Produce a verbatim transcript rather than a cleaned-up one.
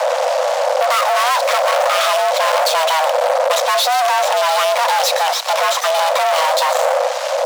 especially those in the younger age groups because they have been larger.